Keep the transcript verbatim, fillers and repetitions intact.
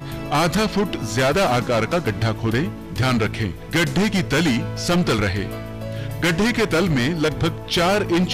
आधा फुट ज्यादा आकार का गड्ढा खोदें। ध्यान रखें, गड्ढे की तली समतल रहे। गड्ढे के तल में लगभग चार इंच